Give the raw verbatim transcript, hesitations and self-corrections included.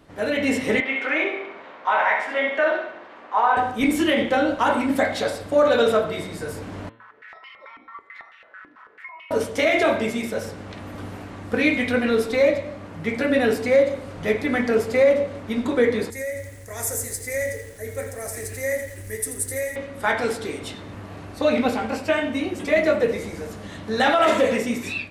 whether it is hereditary or accidental or incidental or infectious, four levels of diseases. The stage of diseases: predeterminal stage, determinal stage, detrimental stage, incubative stage, processive stage, hyperprocessive stage, mature stage, fatal stage. So you must understand the stage of the diseases, level of the disease.